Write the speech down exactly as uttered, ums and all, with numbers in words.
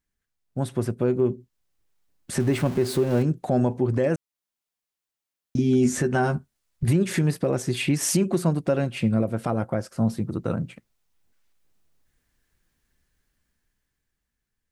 Vamos supor, você pega, você deixa uma pessoa em coma por dez e você dá vinte filmes pra ela assistir, cinco são do Tarantino. Ela vai falar quais que são os cinco do Tarantino.